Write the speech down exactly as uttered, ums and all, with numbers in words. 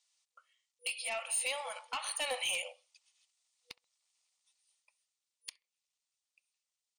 Ik jou de film in acht en in heal.